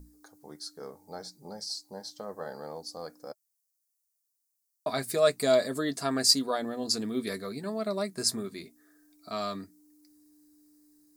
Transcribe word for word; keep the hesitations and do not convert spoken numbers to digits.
a couple weeks ago. Nice, nice, nice job, Ryan Reynolds. I like that. I feel like uh, every time I see Ryan Reynolds in a movie, I go, you know what? I like this movie. Um,